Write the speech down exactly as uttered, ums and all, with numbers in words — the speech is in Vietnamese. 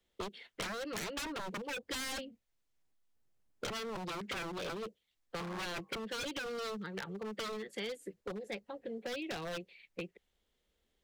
thì tại cái mảng đó mình cũng ok, cho nên mình dự trù vậy. Còn uh, kinh phí đương nhiên hoạt động công ty nó sẽ cũng sẽ có kinh phí rồi, thì